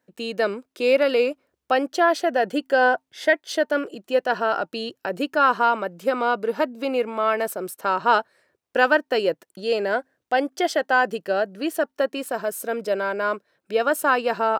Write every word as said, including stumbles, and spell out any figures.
तीदं केरले पञ्चाशदधिक षट्शतं इत्यतः अपि अधिकाः मध्यम बृहद्विनिर्माण संस्थाः प्रवर्तयत्, येन पञ्चशताधिक द्विसप्ततिसहस्रं जनानां व्यवसायः